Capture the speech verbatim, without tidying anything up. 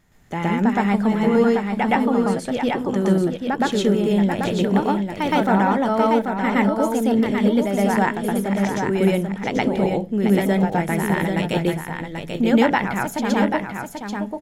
tám và hai không hai không đã không còn xuất hiện cụm từ Bắc Triều Tiên lại đại định nữa, thay vào đó là câu Hàn Quốc xem nạn thế lực đe dọa và xâm phạm chủ quyền, lãnh thổ, người dân và tài sản là kẻ địch. Nếu bạn thảo sách trắng